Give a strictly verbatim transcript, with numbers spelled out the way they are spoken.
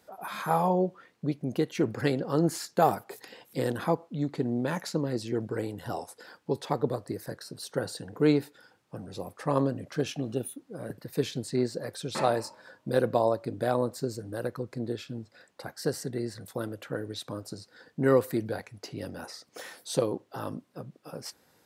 how we can get your brain unstuck and how you can maximize your brain health. We'll talk about the effects of stress and grief, unresolved trauma, nutritional def uh, deficiencies, exercise, metabolic imbalances and medical conditions, toxicities, inflammatory responses, neurofeedback, and T M S. So um, a, a